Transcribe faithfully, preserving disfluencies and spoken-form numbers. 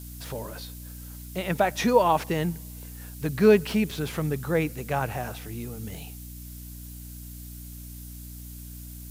for us. In fact, too often, the good keeps us from the great that God has for you and me.